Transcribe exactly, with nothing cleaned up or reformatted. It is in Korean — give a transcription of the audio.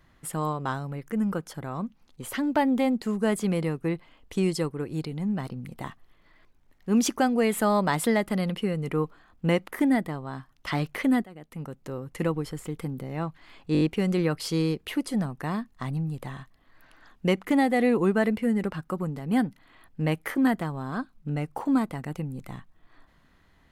그래서 마음을 끄는 것처럼 상반된 두 가지 매력을 비유적으로 이르는 말입니다. 음식 광고에서 맛을 나타내는 표현으로 맵큰하다와 달큰하다 같은 것도 들어보셨을 텐데요. 이 표현들 역시 표준어가 아닙니다. 맵큰하다를 올바른 표현으로 바꿔본다면 매큼하다와 매콤하다가 됩니다.